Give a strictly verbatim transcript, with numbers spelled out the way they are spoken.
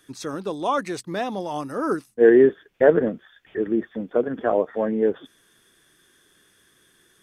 Concerned, the largest mammal on Earth. There is evidence, at least in Southern California,